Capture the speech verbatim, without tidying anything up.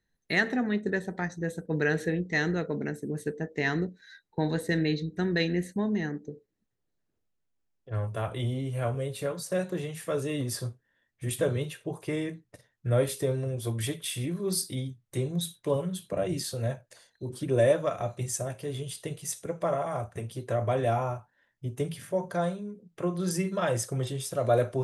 Entra muito dessa parte dessa cobrança, eu entendo a cobrança que você está tendo com você mesmo também nesse momento. Não, tá. E realmente é o certo a gente fazer isso, justamente porque nós temos objetivos e temos planos para isso, né? O que leva a pensar que a gente tem que se preparar, tem que trabalhar e tem que focar em produzir mais. Como a gente trabalha por